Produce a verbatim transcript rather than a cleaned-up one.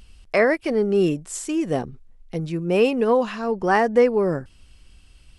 Eric and Enid see them, and you may know how glad they were.